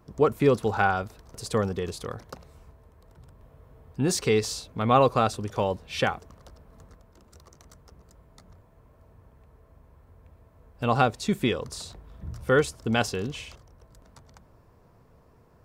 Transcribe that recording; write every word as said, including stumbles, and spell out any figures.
what fields we'll have to store in the data store. In this case, my model class will be called shout. And I'll have two fields. First, the message,